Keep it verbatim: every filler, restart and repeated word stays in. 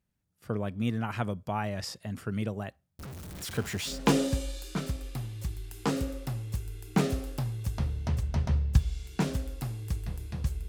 for like me to not have a bias and for me to let Scripture.